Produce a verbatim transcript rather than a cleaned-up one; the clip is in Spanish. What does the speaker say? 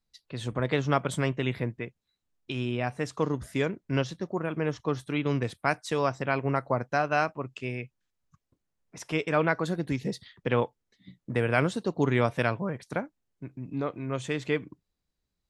que se supone que eres una persona inteligente y haces corrupción, ¿no se te ocurre al menos construir un despacho, hacer alguna coartada? Porque es que era una cosa que tú dices, pero ¿de verdad no se te ocurrió hacer algo extra? No, no sé, es que